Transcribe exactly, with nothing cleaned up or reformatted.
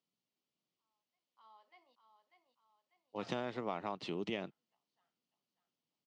我现在是晚上九点。